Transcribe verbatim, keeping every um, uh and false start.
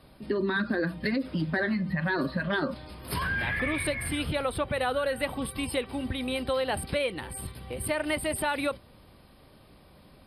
más a las tres y paran encerrados, cerrados. La Cruz exige a los operadores de justicia el cumplimiento de las penas. De ser necesario